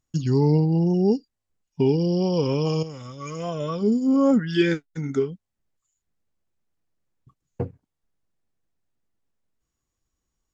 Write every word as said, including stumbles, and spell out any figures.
Yo oh, viendo.